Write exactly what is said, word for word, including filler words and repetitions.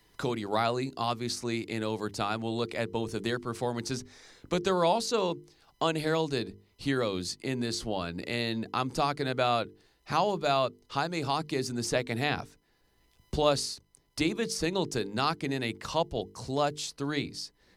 Cody Riley, obviously, in overtime. We'll look at both of their performances. But there were also unheralded heroes in this one. And I'm talking about, how about Jaime Jaquez in the second half? Plus, David Singleton knocking in a couple clutch threes.